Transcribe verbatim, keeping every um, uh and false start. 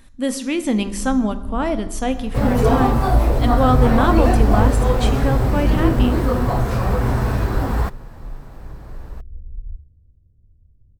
This reasoning somewhat quieted Psyche for a time, and while the novelty lasted, she felt quite happy.